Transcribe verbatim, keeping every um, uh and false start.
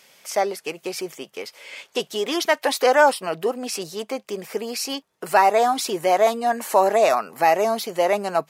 τις άλλες καιρικές συνθήκες. Και κυρίως να τον στερώσουν. Ο Ντούρμις ηγείται την χρήση βαρέων σιδερένιων φορέων, βαρέων σιδερένιων